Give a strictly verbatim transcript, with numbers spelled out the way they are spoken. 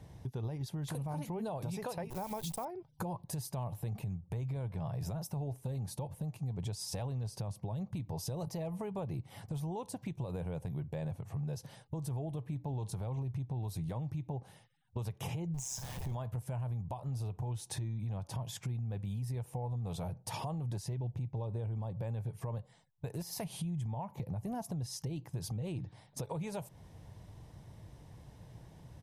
with the latest version but, of Android? No, Does it got, take that much time? Got to start thinking bigger, guys. That's the whole thing. Stop thinking about just selling this to us blind people. Sell it to everybody. There's loads of people out there who I think would benefit from this. Loads of older people, loads of elderly people, loads of young people, loads of kids who might prefer having buttons as opposed to, you know, a touch screen, maybe easier for them. There's a ton of disabled people out there who might benefit from it. But this is a huge market, and I think that's the mistake that's made. It's like, oh, here's a